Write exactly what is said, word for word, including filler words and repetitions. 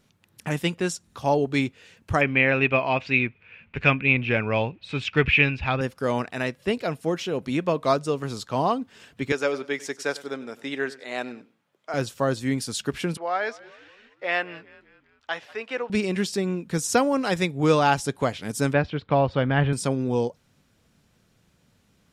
I think this call will be primarily about obviously the company in general, subscriptions, how they've grown, and I think unfortunately it'll be about Godzilla versus Kong because that was a big success for them in the theaters and as far as viewing subscriptions wise. And I think it'll be interesting because someone I think will ask the question. It's an investor's call, so I imagine someone will